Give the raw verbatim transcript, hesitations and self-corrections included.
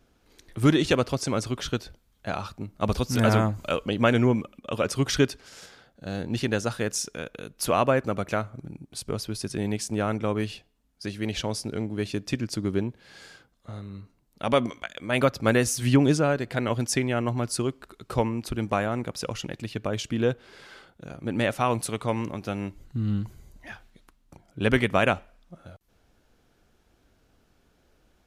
Würde ich aber trotzdem als Rückschritt erachten. Aber trotzdem, ja. also ich meine nur auch als Rückschritt, äh, nicht in der Sache jetzt äh, zu arbeiten, aber klar, Spurs wirst jetzt in den nächsten Jahren, glaube ich, sich wenig Chancen, irgendwelche Titel zu gewinnen. Ähm, aber mein Gott, meine, ist, wie jung ist er? Der kann auch in zehn Jahren nochmal zurückkommen zu den Bayern. Gab es ja auch schon etliche Beispiele. Äh, mit mehr Erfahrung zurückkommen und dann, hm. ja, Level geht weiter.